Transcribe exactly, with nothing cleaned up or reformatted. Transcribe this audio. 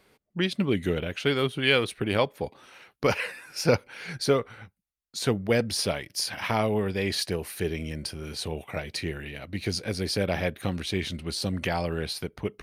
Reasonably good, actually. Those were yeah, that was pretty helpful. But so so so websites, how are they still fitting into this whole criteria? Because as I said, I had conversations with some gallerists that put